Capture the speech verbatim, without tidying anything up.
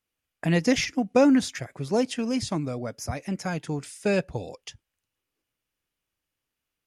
An additional bonus track was later released on their website entitled "Fairport".